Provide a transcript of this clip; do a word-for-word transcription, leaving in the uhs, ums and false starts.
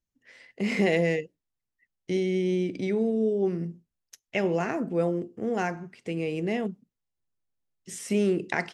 É, e, e o. É o lago? É um, um lago que tem aí, né? Sim,